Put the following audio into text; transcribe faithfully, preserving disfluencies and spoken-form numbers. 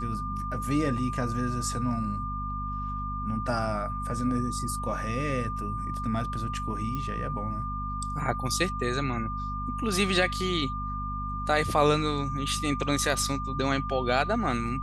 vê ali que às vezes você não, não tá fazendo o exercício correto e tudo mais, a pessoa te corrige, aí é bom, né? Ah, com certeza, mano. Inclusive, já que tá aí falando, a gente entrou nesse assunto, deu uma empolgada, mano.